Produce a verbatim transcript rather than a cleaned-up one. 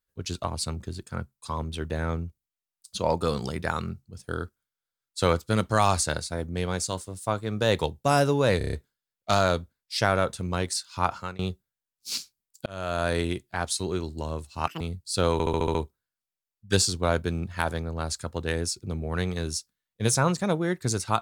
which is awesome because it kind of calms her down. So I'll go and lay down with her. So it's been a process. I made myself a fucking bagel. By the way, uh, shout out to Mike's Hot Honey. Uh, I absolutely love hot honey. So this is what I've been having the last couple of days in the morning is, and it sounds kind of weird because it's hot